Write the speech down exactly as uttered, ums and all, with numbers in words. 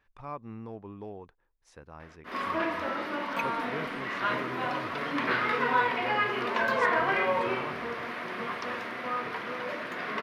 Pardon, noble lord, said Isaac. But wherefore should we